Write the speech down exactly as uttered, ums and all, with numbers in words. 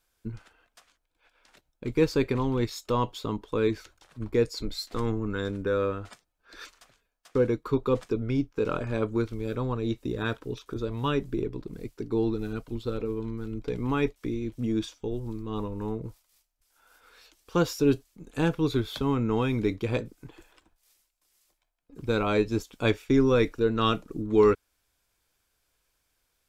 I guess I can always stop someplace and get some stone and uh, try to cook up the meat that I have with me. I don't want to eat the apples because I might be able to make the golden apples out of them, and they might be useful. I don't know. Plus, the apples are so annoying to get that I just I feel like they're not worth